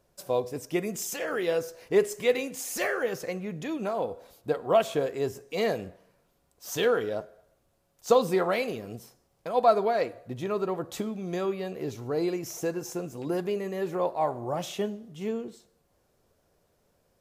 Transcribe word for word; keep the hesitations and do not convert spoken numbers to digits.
folks, it's getting serious. It's getting serious. And you do know that Russia is in Syria. So's the Iranians. And oh, by the way, did you know that over two million Israeli citizens living in Israel are Russian Jews?